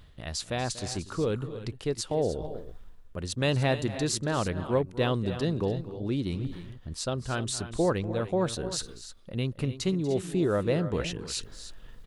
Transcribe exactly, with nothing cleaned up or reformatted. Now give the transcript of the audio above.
as fast as he could, to Kit's Hole. But his men had to dismount and grope down the dingle, leading and sometimes supporting their horses, and in continual fear of ambushes.